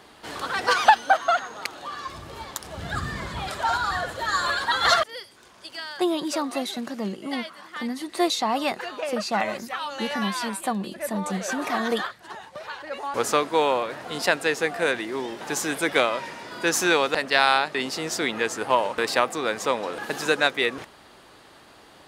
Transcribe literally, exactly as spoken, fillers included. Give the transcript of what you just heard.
令人印象最深刻的礼物，可能是最傻眼、最吓人，也可能是送礼送进心坎里。我收过印象最深刻的礼物，就是这个，这是我在参加迎新宿营的时候，我的小主人送我的，他就在那边。